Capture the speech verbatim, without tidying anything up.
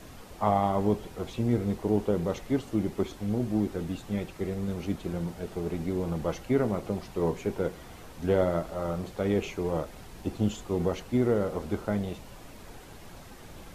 А вот всемирный Курултай-Башкир, судя по всему, будет объяснять коренным жителям этого региона, башкирам, о том, что вообще-то для настоящего этнического башкира вдыхание